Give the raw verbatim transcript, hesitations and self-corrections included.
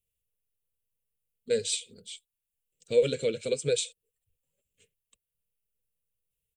ماشي ماشي. هقول لك هقول لك خلاص ماشي.